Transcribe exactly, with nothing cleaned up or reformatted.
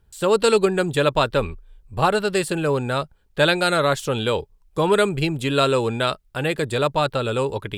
సవతులగుండం జలపాతం భారతదేశంలో ఉన్న తెలంగాణ రాష్ట్రంలో కొమరం భీం జిల్లాలో ఉన్న అనేక జలపాతాలలో ఒకటి.